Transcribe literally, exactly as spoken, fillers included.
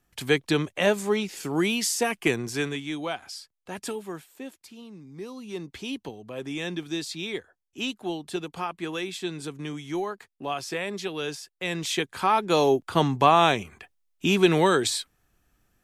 victim every three seconds in the U S That's over fifteen million people by the end of this year, equal to the populations of New York, Los Angeles, and Chicago combined. Even worse,